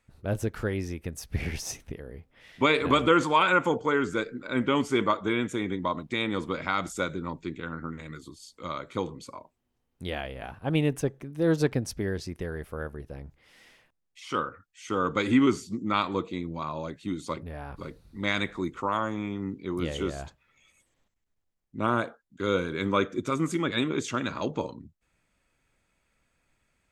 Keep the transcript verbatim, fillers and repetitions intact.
That's a crazy conspiracy theory. But yeah. but there's a lot of N F L players that and don't say about they didn't say anything about McDaniels, but have said they don't think Aaron Hernandez was uh, killed himself. Yeah, yeah. I mean, it's a there's a conspiracy theory for everything. Sure, sure, but he was not looking well. Like he was like yeah. like manically crying. It was yeah, just yeah. not good, and like it doesn't seem like anybody's trying to help him.